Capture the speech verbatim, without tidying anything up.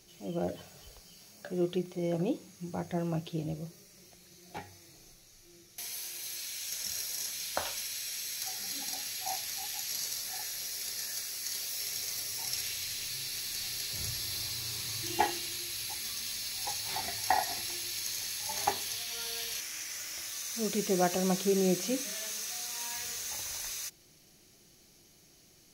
এবার রুটিতে আমি বাটার মাখিয়ে নেব। রুটিতে বাটার মাখিয়ে নিয়েছি।